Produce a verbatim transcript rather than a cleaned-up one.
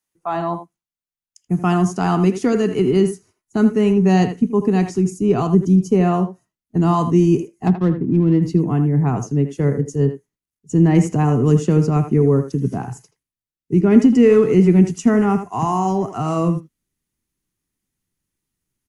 final, your final style. Make sure that it is something that people can actually see all the detail and all the effort that you went into on your house, and make sure it's a it's a nice style that really shows off your work to the best. What you're going to do is you're going to turn off all of